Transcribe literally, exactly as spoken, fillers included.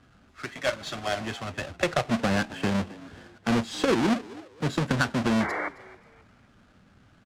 For if you're going somewhere and just want a bit of pick up and play action, and as soon as something happens in